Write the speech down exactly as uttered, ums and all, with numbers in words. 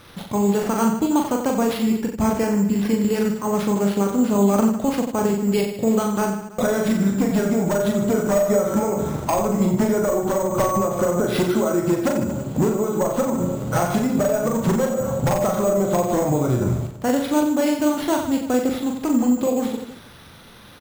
Ал жасаған бұл мақсатта большевиктік партияның белсенділерін алашордашылардың жауларын қосоқпа ретінде қолданған. Саяси билікке большевиктер партиясының алып империяда ұлтаралық қатынастарды шешу әрекетін мен өз басым кәсіби баяндық түрде балташылармен салыстырған болар едім. Тарихшылардың баяндауынша Ахмет Байтұрсыновтың мың тоғыз жүз